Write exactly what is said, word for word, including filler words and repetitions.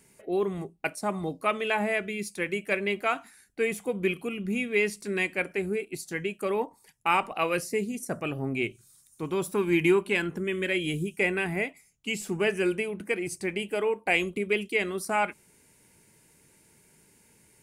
और मो अच्छा मौका मिला है अभी स्टडी करने का, तो इसको बिल्कुल भी वेस्ट न करते हुए स्टडी करो, आप अवश्य ही सफल होंगे। तो दोस्तों वीडियो के अंत में मेरा यही कहना है कि सुबह जल्दी उठकर स्टडी करो, टाइम टेबल के अनुसार